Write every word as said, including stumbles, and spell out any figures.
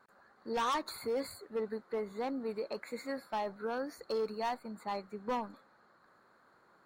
Large cysts will be present with excessive fibrous areas inside the bone.